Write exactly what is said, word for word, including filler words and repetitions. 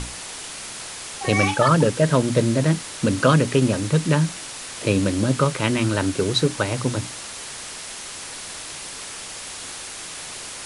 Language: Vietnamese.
Thì mình có được cái thông tin đó đó, mình có được cái nhận thức đó, thì mình mới có khả năng làm chủ sức khỏe của mình.